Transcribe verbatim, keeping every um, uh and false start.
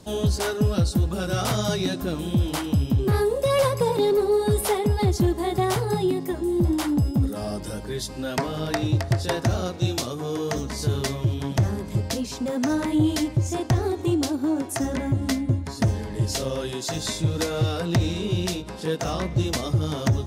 सर्वशुभदायकं मंगलकरमो सर्वशुभदायकं राधाकृष्णमायी शताब्दी महोत्सवं राधाकृष्णमायी शताब्दी महोत्सवं शिरडी साई शिष्युराली शताब्दी महोत्सवं